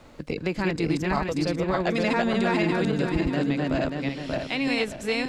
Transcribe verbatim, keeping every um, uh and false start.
They, they kind of do these pop-ups everywhere. I mean, they haven't been doing it during the pandemic, but anyways,